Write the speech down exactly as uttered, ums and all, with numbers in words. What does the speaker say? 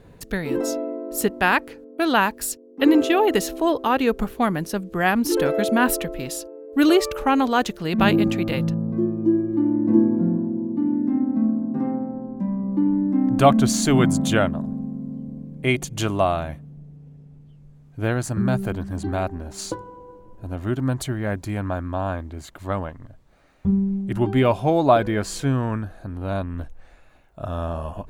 experience. Sit back, relax, and enjoy this full audio performance of Bram Stoker's masterpiece, released chronologically by entry date. Doctor Seward's Journal, the eighth of July. There is a method in his madness, and the rudimentary idea in my mind is growing. It will be a whole idea soon, and then... Oh,